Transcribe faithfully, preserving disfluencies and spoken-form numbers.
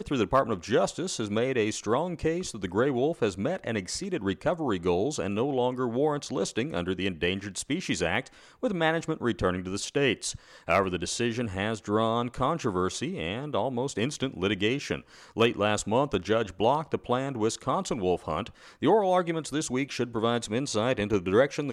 through the Department of Justice has made a strong case that the gray wolf has met and exceeded recovery goals and no longer warrants listing under the Endangered Species Act, with management returning to the states. However, the decision has drawn controversy and almost instant litigation. Late last month, a judge blocked the planned Wisconsin wolf hunt. The oral arguments this week should provide some insight into the direction the